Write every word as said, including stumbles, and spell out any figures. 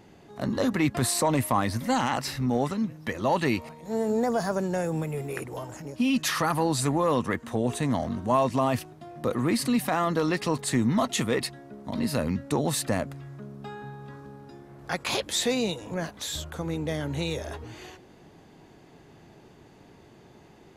And nobody personifies that more than Bill Oddie. You never have a gnome when you need one, can you? He travels the world reporting on wildlife, but recently found a little too much of it on his own doorstep. I kept seeing rats coming down here.